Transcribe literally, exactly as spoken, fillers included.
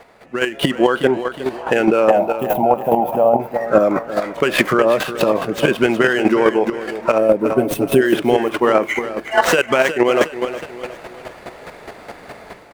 ready to keep working and uh, get some more things done, um, especially for us. So it's, it's been very enjoyable. Uh, there's been some serious moments where I've sat back and went up and went up.